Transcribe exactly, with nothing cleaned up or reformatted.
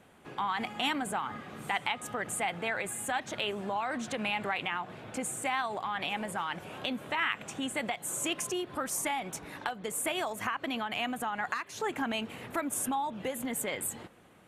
on Amazon. That expert said there is such a large demand right now to sell on Amazon. In fact, he said that sixty percent of the sales happening on Amazon are actually coming from small businesses.